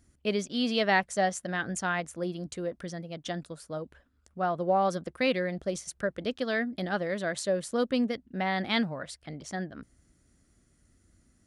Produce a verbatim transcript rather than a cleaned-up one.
It is easy of access, the mountainsides leading to it presenting a gentle slope, while the walls of the crater, in places perpendicular, in others, are so sloping that man and horse can descend them.